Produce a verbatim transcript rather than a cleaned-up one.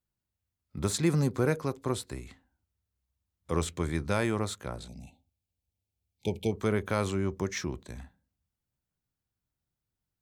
Дослівний переклад простий. Розповідаю розказані. Тобто переказую почуте.